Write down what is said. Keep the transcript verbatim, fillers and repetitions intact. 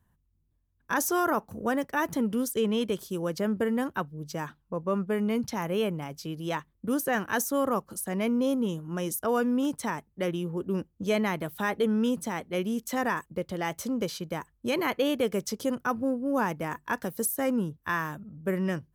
Aso Rock wani ƙaton dutse ne da ke wajen birnin Abuja, babban birnin tarayyar Najeriya. Dutsen Aso Rock sananne ne mai tsawon mita ɗari huɗu, yana da faɗin mita ɗari tara da talatin da shida. Yana ɗaya daga cikin abubuwa da aka fi sani a birnin.